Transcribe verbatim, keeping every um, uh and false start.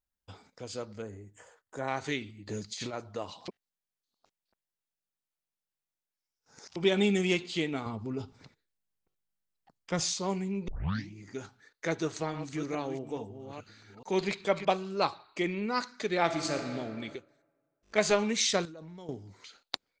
喝上杯咖啡的gelato. Pianino vietnamul. Ca sono in briga, che ti fa infiorare il cuore, con ricca ballacca e naccre a fisarmonica, che si unisce all'amore.